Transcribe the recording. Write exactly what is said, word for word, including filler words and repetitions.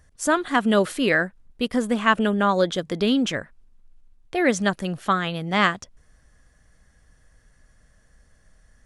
Some have no fear because they have no knowledge of the danger. There is nothing fine in that.